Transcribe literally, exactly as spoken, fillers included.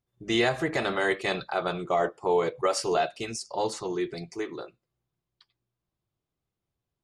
The African-American avant-garde poet Russell Atkins also lived in Cleveland.